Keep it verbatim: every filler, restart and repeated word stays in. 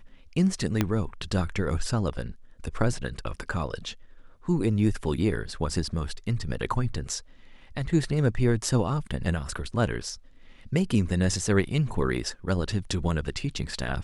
instantly wrote to Doctor O'Sullivan, the president of the college, who in youthful years was his most intimate acquaintance, and whose name appeared so often in Oscar's letters, making the necessary inquiries relative to one of the teaching staff